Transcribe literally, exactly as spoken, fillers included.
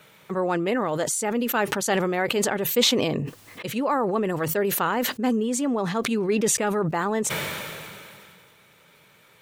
Number one mineral that seventy-five percent of Americans are deficient in. If you are a woman over thirty-five, magnesium will help you rediscover balance